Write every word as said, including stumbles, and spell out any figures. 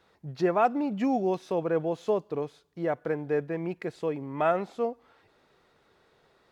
Llevad mi yugo sobre vosotros y aprended de mí, que soy manso